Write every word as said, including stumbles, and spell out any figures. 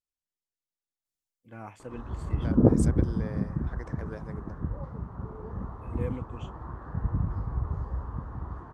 ده حساب البلاي لا، ستيشن. ده حساب ال- الحاجات الحلوه اللي احنا جبناها. اللي هي من الكشك.